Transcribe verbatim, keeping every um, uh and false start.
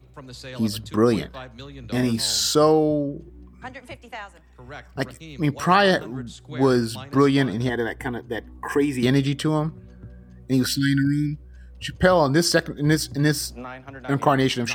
from the sale he's of brilliant, and he's so. one hundred fifty thousand. Correct. Like, I mean, Pryor was brilliant, and he had that kind of that crazy energy to him, and he was slaying the room. Chappelle in this second in this in this incarnation of